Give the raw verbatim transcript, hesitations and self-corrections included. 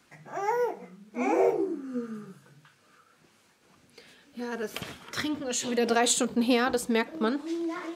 Ja, das Trinken ist schon wieder drei Stunden her, das merkt man.